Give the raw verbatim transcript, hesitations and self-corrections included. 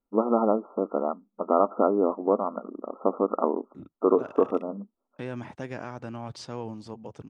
والله الواحد عايز يسافر يا عم. ما تعرفش أي أخبار عن السفر أو طرق لا السفر يعني؟ هي محتاجة قعدة نقعد سوا ونظبط